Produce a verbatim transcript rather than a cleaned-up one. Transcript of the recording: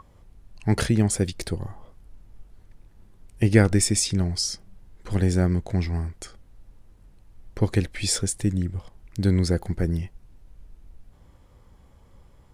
en criant sa victoire, et garder ces silences pour les âmes conjointes, pour qu'elles puissent rester libres de nous accompagner.